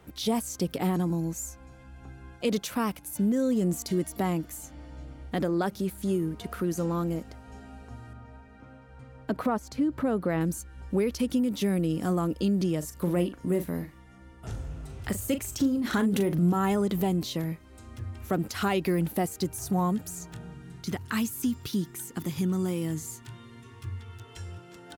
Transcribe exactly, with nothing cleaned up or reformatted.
majestic animals. It attracts millions to its banks, and a lucky few to cruise along it. Across two programs, we're taking a journey along India's Great River. A sixteen hundred mile adventure from tiger-infested swamps to the icy peaks of the Himalayas.